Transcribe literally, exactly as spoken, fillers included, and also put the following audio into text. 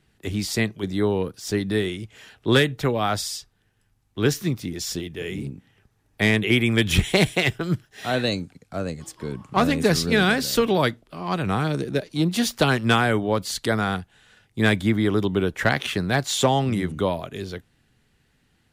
he sent with your C D led to us listening to your C D and eating the jam. I think I think it's good. I, I think, think that's, really you know, it's sort of like, I don't know, that, that you just don't know what's going to, you know, give you a little bit of traction. That song you've got is a